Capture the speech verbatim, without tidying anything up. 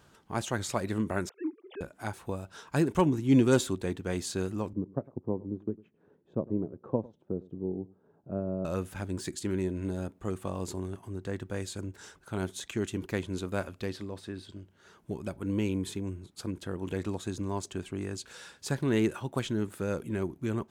I strike a slightly different balance to Afua. I think the problem with the universal database, uh, a lot of the practical problems, which you start thinking about the cost, first of all, uh, of having sixty million uh, profiles on, on the database, and the kind of security implications of that, of data losses and what that would mean. We've seen some terrible data losses in the last two or three years. Secondly, the whole question of, uh, you know, we are not